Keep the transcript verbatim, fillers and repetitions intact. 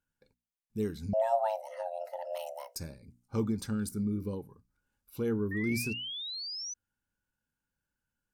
There's no way that Hogan could have made that tag. Hogan turns the move over. Flair releases